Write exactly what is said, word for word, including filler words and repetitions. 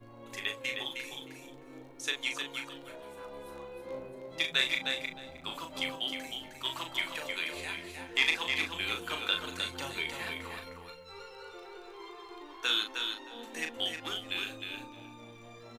thì đến đi bốn thi, xem như xem như trước đây trước đây cũng không chịu bốn thi, cũng không chịu cho người khác, hiện nay không chịu nữa, không cần có thể cho người khác. Từ từ thêm một bước nữa,